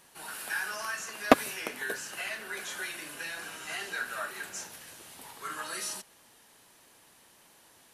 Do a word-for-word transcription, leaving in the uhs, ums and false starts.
Analyzing their behaviors and retraining them and their guardians. When relations